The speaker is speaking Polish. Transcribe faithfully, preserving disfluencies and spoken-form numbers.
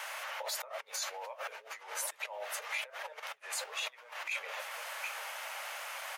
Ostatnie słowa wymówił sypiącym szeptem i ze złośliwym uśmiechem.